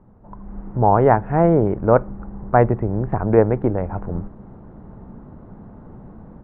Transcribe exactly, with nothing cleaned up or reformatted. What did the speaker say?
หมออยากให้ลดไปจนถึงสามเดือนไม่กินเลยครับผม